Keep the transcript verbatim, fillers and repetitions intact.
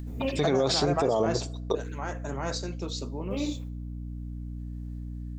افتكر انا بقى انا انا معايا السنتر على ما معايا تفتكر. انا معايا انا معايا سنتر سابونس